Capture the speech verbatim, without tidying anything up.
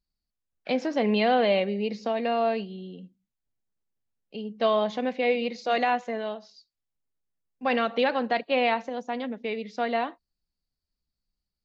Eso es el miedo de vivir solo y, y todo. Yo me fui a vivir sola hace dos. Bueno, te iba a contar que hace dos años me fui a vivir sola